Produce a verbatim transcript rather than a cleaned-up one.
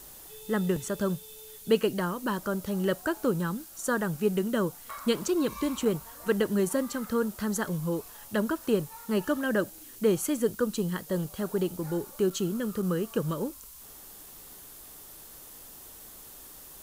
làm đường giao thông. Bên cạnh đó, bà còn thành lập các tổ nhóm do đảng viên đứng đầu, nhận trách nhiệm tuyên truyền, vận động người dân trong thôn tham gia ủng hộ, đóng góp tiền, ngày công lao động để xây dựng công trình hạ tầng theo quy định của Bộ Tiêu chí Nông thôn mới kiểu mẫu.